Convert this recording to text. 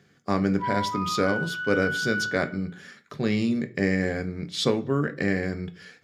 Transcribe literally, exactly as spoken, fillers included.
um, in the past themselves, but have since gotten clean and sober and